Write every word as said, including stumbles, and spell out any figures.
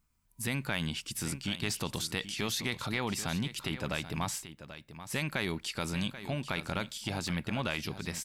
前回に引き続きゲストとして清重影織さんに来ていただいてます。前回を聞かずに今回から聞き始めても大丈夫です。